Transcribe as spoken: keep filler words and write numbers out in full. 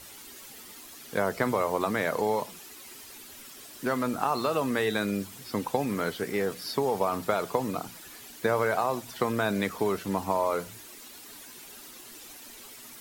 Jag kan bara hålla med. Och ja, men alla de mejlen som kommer så är så varmt välkomna. Det har varit allt från människor som har